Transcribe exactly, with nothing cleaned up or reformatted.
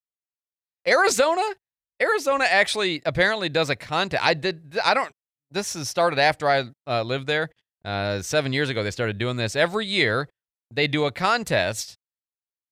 Arizona, Arizona actually apparently does a contest. I did. I don't. This has started after I uh, lived there. Uh, seven years ago, they started doing this every year. They do a contest